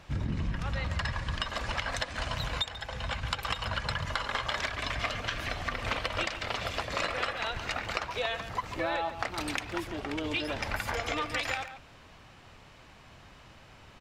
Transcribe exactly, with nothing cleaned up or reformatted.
Yeah, well, I think there's a little bit of... Come on, hang up.